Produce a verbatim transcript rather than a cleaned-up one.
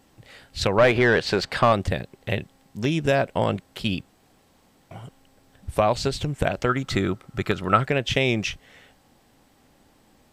So right here it says content, and leave that on keep. File system FAT thirty-two, because we're not going to change